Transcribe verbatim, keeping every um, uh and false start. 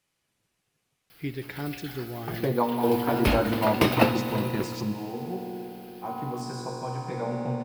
Vou pegar uma localidade nova para esse contexto novo. Aqui você só pode pegar um contexto